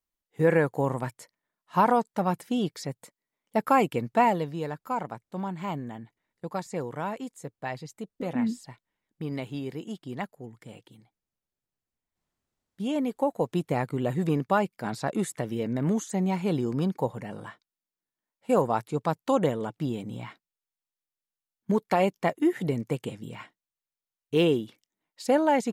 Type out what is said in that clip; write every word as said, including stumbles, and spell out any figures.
Hörökorvat, harottavat viikset ja kaiken päälle vielä karvattoman hännän, joka seuraa itsepäisesti perässä, minne hiiri ikinä kulkeekin. Pieni koko pitää kyllä hyvin paikkansa ystäviemme Mussen ja Heliumin kohdalla. He ovat jopa todella pieniä. Mutta että yhden tekeviä. Ei, sellaisiksi